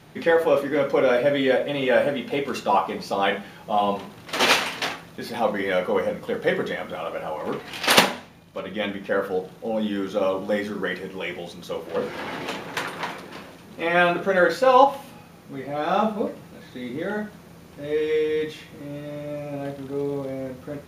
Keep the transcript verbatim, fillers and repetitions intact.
Be careful if you're going to put a heavy, uh, any uh, heavy paper stock inside. Um, this is how we uh, go ahead and clear paper jams out of it, however. But again, be careful. Only use uh, laser-rated labels and so forth. And the printer itself, we have, whoop, let's see here, page, and I can go and print